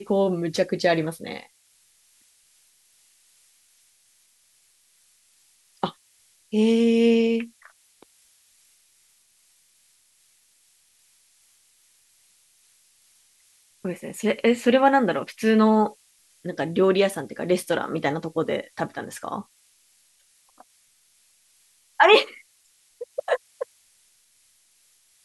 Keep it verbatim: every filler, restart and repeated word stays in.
こう、むちゃくちゃありますね。あ、へえ。そうですね。それ、え、それはなんだろう普通の、なんか料理屋さんっていうかレストランみたいなとこで食べたんですか？あれ